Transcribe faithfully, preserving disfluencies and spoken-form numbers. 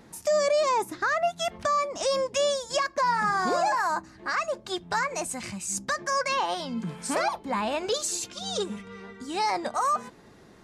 Tú eres Hannekepan in die jakker. Ja, Hannekepan is 'n gespikkelde hen. Sy bly in die skuur. Een of